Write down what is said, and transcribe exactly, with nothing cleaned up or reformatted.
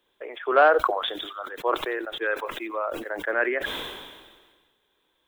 insular, como Centro del Deporte, la Ciudad Deportiva Gran Canaria.